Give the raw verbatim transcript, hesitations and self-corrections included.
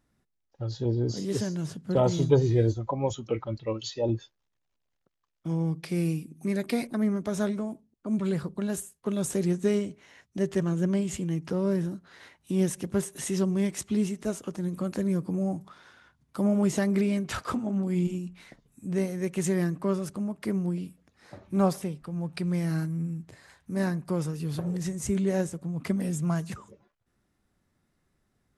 Entonces, es- Oye, es- suena súper todas sus bien. decisiones son como súper controversiales. Ok, mira que a mí me pasa algo complejo con las, con las series de, de temas de medicina y todo eso. Y es que pues si son muy explícitas o tienen contenido como, como muy sangriento, como muy de, de que se vean cosas como que muy, no sé, como que me dan, me dan cosas. Yo soy muy sensible a eso, como que me desmayo.